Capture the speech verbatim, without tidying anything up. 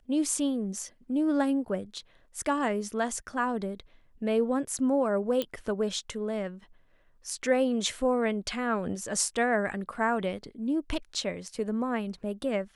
New scenes, new language, skies less clouded, may once more wake the wish to live. Strange foreign towns, astir and crowded, new pictures to the mind may give.